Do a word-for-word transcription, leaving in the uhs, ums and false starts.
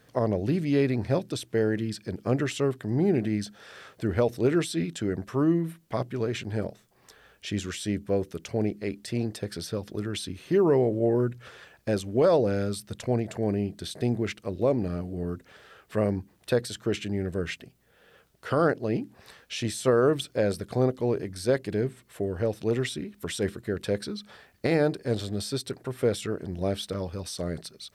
on alleviating health disparities in underserved communities through health literacy to improve population health. She's received both the twenty eighteen Texas Health Literacy Hero Award as well as the twenty twenty Distinguished Alumni Award from Texas Christian University. Currently, she serves as the clinical executive for health literacy for Safer Care Texas and as an assistant professor in lifestyle health sciences.